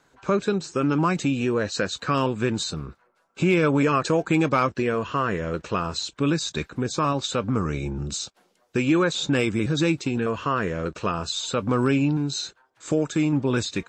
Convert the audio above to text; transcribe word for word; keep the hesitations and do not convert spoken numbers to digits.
potent than the mighty U S S Carl Vinson. Here we are talking about the Ohio-class ballistic missile submarines. The U S Navy has eighteen Ohio-class submarines, fourteen ballistic